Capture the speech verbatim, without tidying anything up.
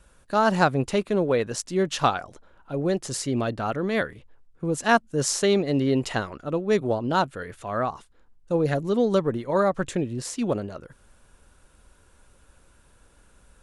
God having taken away this dear child, I went to see my daughter Mary, who was at this same Indian town, at a wigwam not very far off, though we had little liberty or opportunity to see one another.